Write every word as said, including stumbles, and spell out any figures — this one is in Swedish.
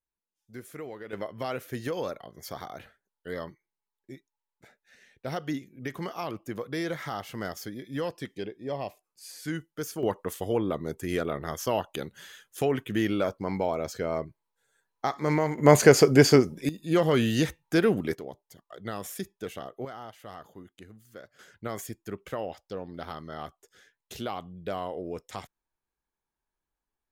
Du frågade varför gör han så här? Ja. Det här det kommer alltid vara, det är det här som är så, jag tycker, jag har haft supersvårt att förhålla mig till hela den här saken. Folk vill att man bara ska, men man, man ska, det är så, jag har ju jätteroligt åt när han sitter så här och är så här sjuk i huvudet. När han sitter och pratar om det här med att kladda och tappa